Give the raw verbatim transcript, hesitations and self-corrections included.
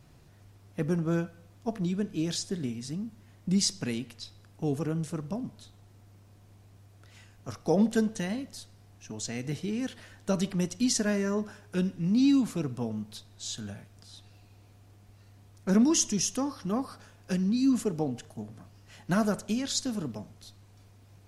hebben we opnieuw een eerste lezing die spreekt over een verbond. Er komt een tijd, zo zei de Heer, dat ik met Israël een nieuw verbond sluit. Er moest dus toch nog een nieuw verbond komen, na dat eerste verbond.